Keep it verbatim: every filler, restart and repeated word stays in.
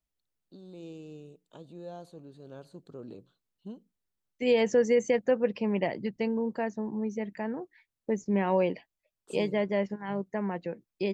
le ayuda a solucionar su problema. ¿Mm? Sí, eso sí es cierto porque mira, yo tengo un caso muy cercano, pues mi abuela, y Sí, ella ya es una adulta mayor, y